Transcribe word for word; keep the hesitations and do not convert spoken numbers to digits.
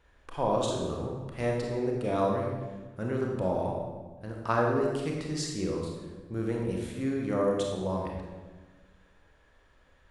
paused a little, panting in the gallery under the ball, and idly kicked his heels, moving a few yards along it.